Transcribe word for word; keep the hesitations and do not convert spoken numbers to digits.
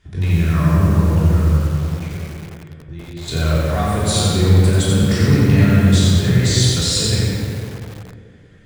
In our world, these uh, prophets of the Old Testament drilling down into some very specific